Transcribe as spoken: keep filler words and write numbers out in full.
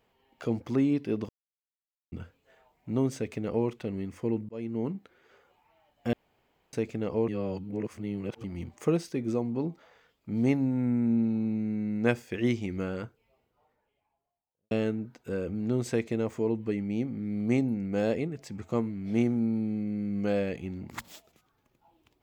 complete إدغام نون ساكنة أور تنوين followed by نون ساكنة أور يا مولفني ونفي ميم. First example من نفعهما and uh, نون ساكنة followed by ميم من ماء it become من ماء.